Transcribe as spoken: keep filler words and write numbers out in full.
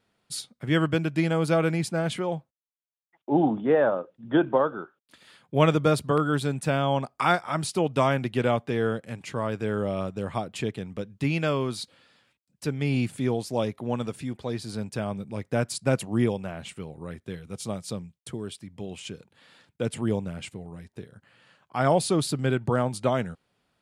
Have you ever been to Dino's out in East Nashville? Ooh, yeah. Good burger. One of the best burgers in town. I, I'm still dying to get out there and try their uh, their hot chicken. But Dino's, to me, feels like one of the few places in town that, like, that's that's real Nashville right there. That's not some touristy bullshit. That's real Nashville right there. I also submitted Brown's Diner.